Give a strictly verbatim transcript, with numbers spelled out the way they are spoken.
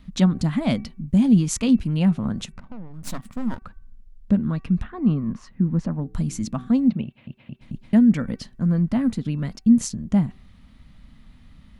jumped ahead, barely escaping the avalanche of coral and soft rock. But my companions, who were several paces behind me, under it and undoubtedly met instant death.